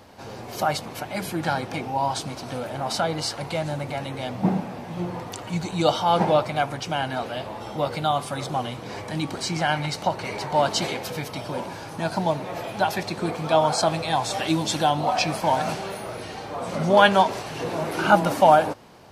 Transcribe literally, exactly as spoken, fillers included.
Facebook for every day. People ask me to do it, and I'll say this again and again and again. You, you're a hard-working average man out there, working hard for his money, then he puts his hand in his pocket to buy a ticket for fifty quid. Now, come on, that fifty quid can go on something else, but he wants to go and watch you fight. Why not have the fight